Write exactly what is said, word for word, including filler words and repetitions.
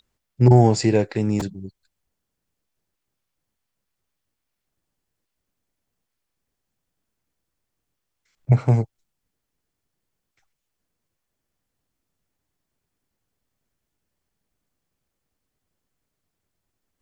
No, si era Clint Eastwood.